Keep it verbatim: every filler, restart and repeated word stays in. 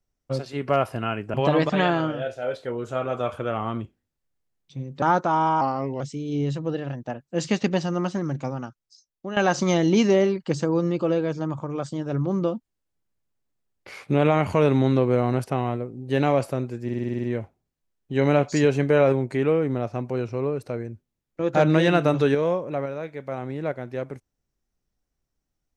Es así para cenar y tal. Tal Luego no vez vaya, una ya sabes que voy a usar la tarjeta de la mami. sí, trata, algo así, eso podría rentar. Es que estoy pensando más en el Mercadona. Una lasaña del Lidl, que según mi colega es la mejor lasaña del mundo. No es la mejor del mundo, pero no está mal. Llena bastante, tío. Yo me las Sí. pillo siempre a la de un kilo y me la zampo yo solo, está bien. Luego A ver, no llena también, no tanto sé, yo, la verdad que para mí la cantidad perfecta.